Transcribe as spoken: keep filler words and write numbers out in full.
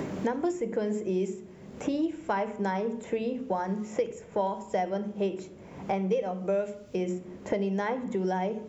Number sequence is T five nine three one six four seven H and date of birth is twenty-ninth July